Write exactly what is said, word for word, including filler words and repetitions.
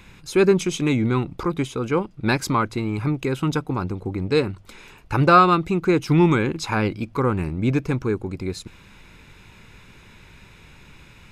스웨덴 출신의 유명 프로듀서죠. 맥스 마틴이 함께 손잡고 만든 곡인데 담담한 핑크의 중음을 잘 이끌어낸 미드 템포의 곡이 되겠습니다.